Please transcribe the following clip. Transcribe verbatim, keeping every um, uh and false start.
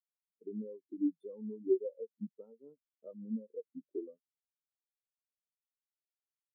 Primer utilitzar una ullera equipada amb una retícula.